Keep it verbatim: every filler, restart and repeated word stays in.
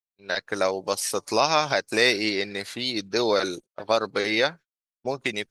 انك لو بصيت لها هتلاقي ان في دول غربية ممكن